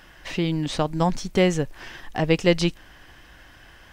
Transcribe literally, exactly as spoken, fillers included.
fait une sorte d'antithèse avec l'adjectif